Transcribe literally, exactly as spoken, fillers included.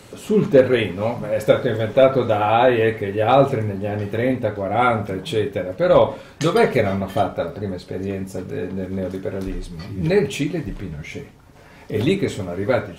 sul terreno, è stato inventato da Hayek e gli altri negli anni trenta, quaranta, eccetera, però dov'è che l'hanno fatta la prima esperienza de, del neoliberalismo? Nel Cile di Pinochet. È lì che sono arrivati